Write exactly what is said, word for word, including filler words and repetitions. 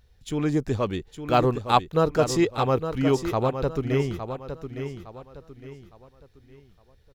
চলে যেতে হবে, কারণ আপনার কাছে আমার প্রিয় খাবারটা তো নেই।